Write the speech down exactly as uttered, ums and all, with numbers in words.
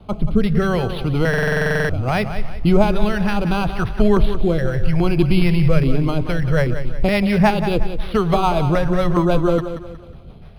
talk to pretty girls for the very, right? You had to learn how to master Foursquare if you wanted to be anybody in my third grade. And you had to survive Red Rover, Red Rover.